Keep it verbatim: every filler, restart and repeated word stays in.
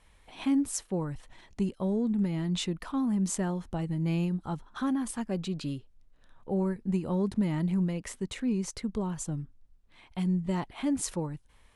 Henceforth, the old man should call himself by the name of Hanasaka-jiji, or the old man who makes the trees to blossom, and that henceforth